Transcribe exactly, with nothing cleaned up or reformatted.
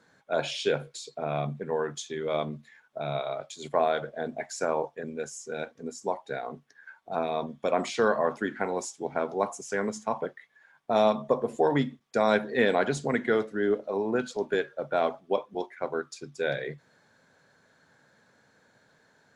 uh, shift um, in order to um, uh, to survive and excel in this uh, in this lockdown. Um, but I'm sure our three panelists will have lots to say on this topic. Uh, but before we dive in, I just want to go through a little bit about what we'll cover today.